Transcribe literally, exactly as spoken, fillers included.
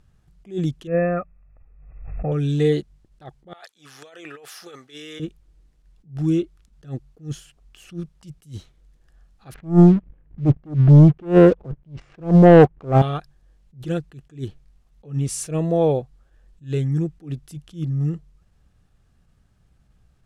Like ole takpa ivoire lofuembe bue dan kunsu titi afi bete buike oti sramo kla grand kekle oni sramo le nyunu politiki nu